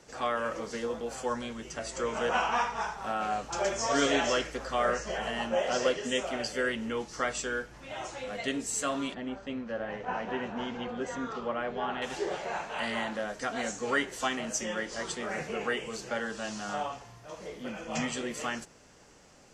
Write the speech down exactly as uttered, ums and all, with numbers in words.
car available for me. We test drove it. Uh, really liked the car, and I liked Nick. He was very no pressure. Uh, didn't sell me anything that I, I didn't need. He listened to what I wanted, and uh, got me a great financing rate. Actually, the, the rate was better than uh, you usually find.